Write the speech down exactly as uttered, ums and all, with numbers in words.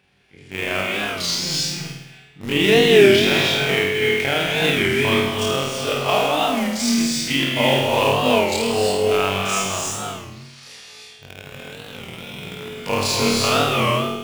Pas seulement